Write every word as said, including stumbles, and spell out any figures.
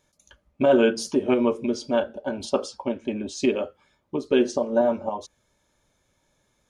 Mallards, the home of Miss Mapp and subsequently Lucia, was based on Lamb House.